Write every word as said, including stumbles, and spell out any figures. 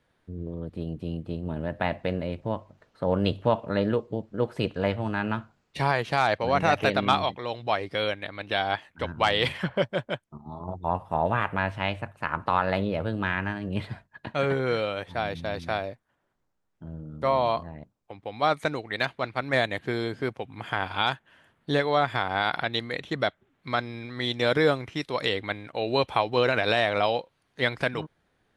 เออจริงจริงจริงเหมือนมันแปดเป็นไอ้พวกโซนิกพวกอะไรลูกลูกศิษย์อะไรพวกนั้นเนาะใช่ใช่เพเหมืราะว่าถ้าไซอนจะเป็นตามะออกโรงบ่อยเกินเนี่ยมันจะจอ่บไว า อ๋อขอขอวาดมาใช้สักสามตอนอะไรอย่างเงี้ยอย่าเพิ่งมานะอย่างเงี้ย เออ อืใช่ใช่ใช่มเออก็ใช่ผมผมว่าสนุกดีนะวันพันแมนเนี่ยคือคือผมหาเรียกว่าหาอนิเมะที่แบบมันมีเนื้อเรื่องที่ตัวเอกมันโอเวอร์พาวเวอร์ตั้งแต่แรกแล้วยังสนุก